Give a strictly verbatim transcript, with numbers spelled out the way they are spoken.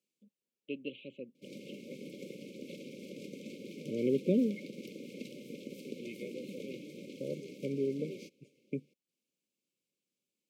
ضد الحسد. أنا بتكلم. الحمد لله.